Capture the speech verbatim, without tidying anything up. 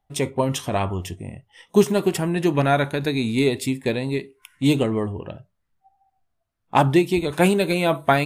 Check points خراب ہو چکے ہیں. کچھ نہ کچھ ہم نے جو بنا رکھا تھا کہ یہ اچیو کریں گے، یہ گڑبڑ ہو رہا ہے. آپ دیکھیے گا کہیں نہ کہیں آپ پائیں